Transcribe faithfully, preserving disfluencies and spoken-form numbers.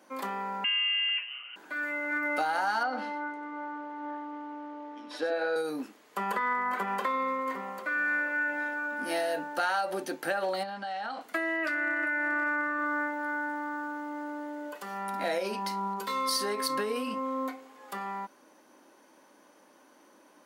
Five. So, yeah, five with the pedal in and out. Eight, six B.